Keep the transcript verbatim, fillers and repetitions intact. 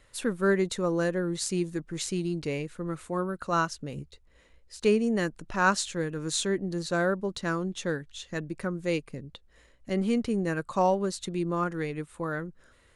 This reverted to a letter received the preceding day from a former classmate, stating that the pastorate of a certain desirable town church had become vacant, and hinting that a call was to be moderated for him